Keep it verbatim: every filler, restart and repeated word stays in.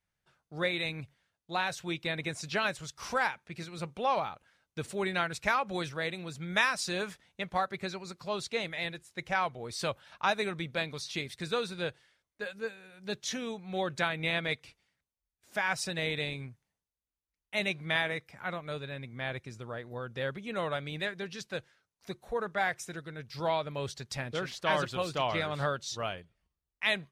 rating last weekend against the Giants was crap because it was a blowout. The 49ers-Cowboys rating was massive, in part because it was a close game, and it's the Cowboys. So I think it'll be Bengals-Chiefs because those are the, the, the, the two more dynamic, fascinating, enigmatic. I don't know that enigmatic is the right word there, but you know what I mean. They're, they're just the, the quarterbacks that are going to draw the most attention. They're stars as opposed of stars. to Jalen Hurts. Right. And